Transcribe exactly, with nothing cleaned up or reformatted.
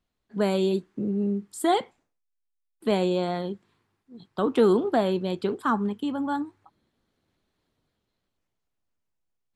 về sếp, về tổ trưởng, về về trưởng phòng này kia vân vân.